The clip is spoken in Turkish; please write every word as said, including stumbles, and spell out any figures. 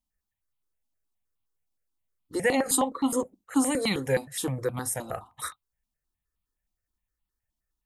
Bir de en son kızı, kızı girdi şimdi mesela.